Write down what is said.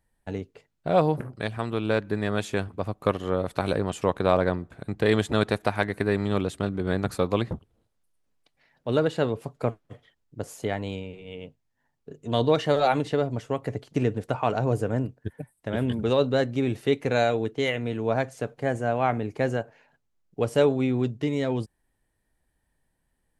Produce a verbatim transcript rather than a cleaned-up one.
عليك. اهو الحمد لله الدنيا ماشية. بفكر افتح لي اي مشروع كده على جنب. انت ايه، مش ناوي تفتح حاجة كده يمين ولا شمال بما انك صيدلي؟ والله يا باشا بفكر، بس يعني الموضوع شبه عامل شبه مشروع الكتاكيت اللي بنفتحه على القهوة زمان. تمام، بتقعد بقى تجيب الفكرة وتعمل وهكسب كذا واعمل كذا واسوي والدنيا